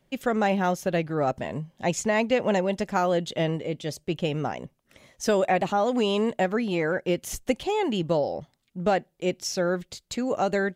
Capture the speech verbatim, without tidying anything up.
from my house that I grew up in. I snagged it when I went to college, and it just became mine. So at Halloween every year, it's the candy bowl, but it's served two other